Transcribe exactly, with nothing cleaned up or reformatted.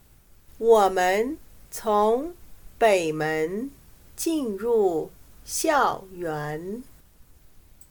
我们从北门进入校园。